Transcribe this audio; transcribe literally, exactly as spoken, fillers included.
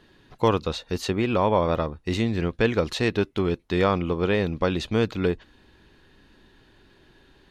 Kordas, et Sevilla avavärav ei sündinud pelgalt seetõttu, et Jan Lovren pallist mööda lõi,